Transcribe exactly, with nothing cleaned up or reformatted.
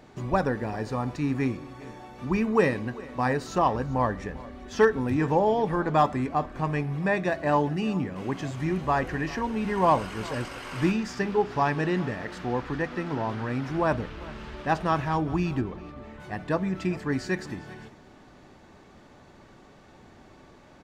weather guys on T V. We win by a solid margin. Certainly, you've all heard about the upcoming mega El Nino, which is viewed by traditional meteorologists as the single climate index for predicting long-range weather. That's not how we do it. At W T three sixty,